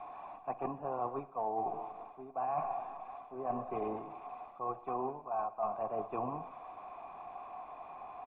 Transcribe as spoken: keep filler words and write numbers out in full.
À, kính thưa quý cụ, quý bác, quý anh chị, cô chú và toàn thể đại chúng.